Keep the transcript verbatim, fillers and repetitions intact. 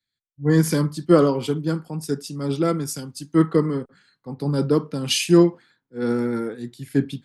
Oui, c'est un petit peu alors j'aime bien prendre cette image-là, mais c'est un petit peu comme, heu, quand on adopte un chiot, heu, et qu'il fait pipi